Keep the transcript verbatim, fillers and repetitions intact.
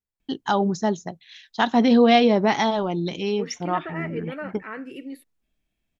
او مسلسل. مش عارفه دي هوايه بقى ولا ايه المشكله بصراحه، بقى يعني ان انا بحب. عندي ابني